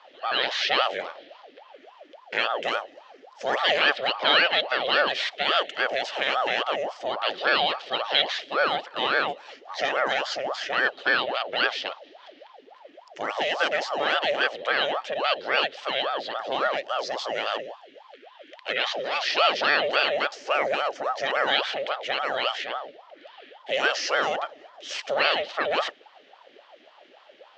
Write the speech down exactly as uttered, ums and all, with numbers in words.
I'll show you. For I have regarded the will stand with his hand for the will for his will will, generous and tranquil at worship. For he that is ready with will to a great things and holy as his will. And his wishes are well with farewell from generation to generation. He has showed strength for his